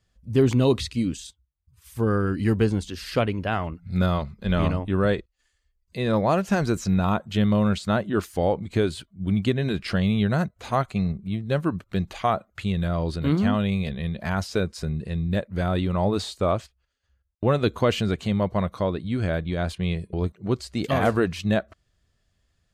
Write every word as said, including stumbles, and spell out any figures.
there's no excuse for your business just shutting down. No, you know, you know? You're right. And a lot of times it's not gym owners, it's not your fault, because when you get into training, you're not talking, you've never been taught P and L's and mm-hmm. accounting and, and assets and, and net value and all this stuff. One of the questions that came up on a call that you had, you asked me, well, what's the oh. average net